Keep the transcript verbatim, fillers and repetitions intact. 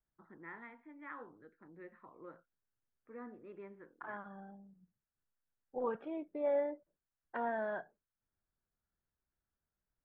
很难来参加我们的团队讨论，不知道你那边怎么样？嗯，我这边呃